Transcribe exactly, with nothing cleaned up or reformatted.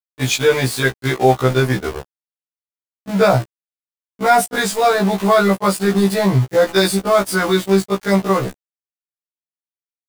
и члены секты Ока Давидова. Да. Нас прислали буквально в последний день, когда ситуация вышла из-под контроля.